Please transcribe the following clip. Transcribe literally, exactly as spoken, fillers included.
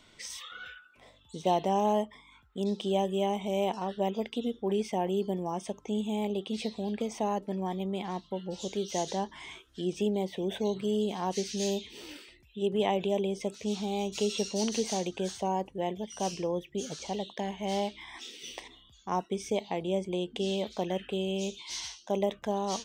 ज़्यादा इन किया गया है। आप वेलवेट की भी पूरी साड़ी बनवा सकती हैं, लेकिन शिफॉन के साथ बनवाने में आपको बहुत ही ज़्यादा इजी महसूस होगी। आप इसमें ये भी आइडिया ले सकती हैं कि शिफॉन की साड़ी के साथ वेलवेट का ब्लाउज़ भी अच्छा लगता है। आप इससे आइडियाज़ लेके कलर के कलर का